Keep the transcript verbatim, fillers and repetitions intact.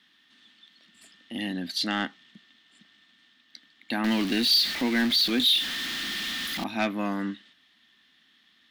And if it's not, download this program, Switch. I'll have um